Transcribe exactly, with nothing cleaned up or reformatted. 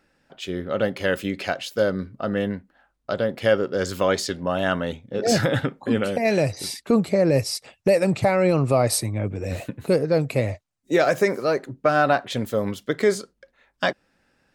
you. I don't care if you catch them. I mean, I don't care that there's Vice in Miami. It's yeah, you know, care less. Couldn't care less. Let them carry on vicing over there. I don't care. Yeah, I think like bad action films, because